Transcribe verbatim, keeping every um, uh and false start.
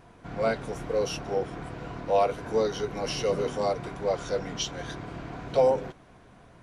mleko w proszku, o artykułach żywnościowych, o artykułach chemicznych. To